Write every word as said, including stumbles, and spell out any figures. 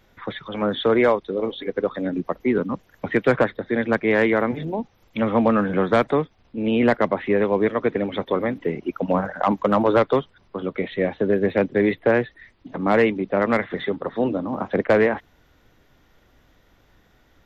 José José Manuel Soria o Teodoro, secretario general del partido, ¿no? Lo cierto es que la situación es la que hay ahora mismo, no son buenos ni los datos ni la capacidad de gobierno que tenemos actualmente. Y como con ambos datos, pues lo que se hace desde esa entrevista es llamar e invitar a una reflexión profunda, ¿no? Acerca de